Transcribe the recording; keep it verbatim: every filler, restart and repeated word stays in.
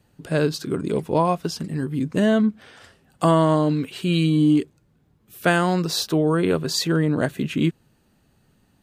Lopez to go to the Oval Office and interview them. Um, he found the story of a Syrian refugee